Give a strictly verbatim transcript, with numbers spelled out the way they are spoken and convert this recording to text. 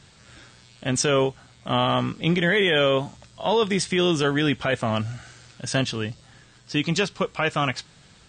And so um, in GNU Radio, all of these fields are really Python, essentially. So you can just put Python exp